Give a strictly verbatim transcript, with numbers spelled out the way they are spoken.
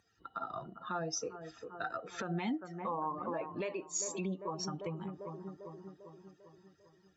um, how I say uh, ferment or like let it sleep or something like that.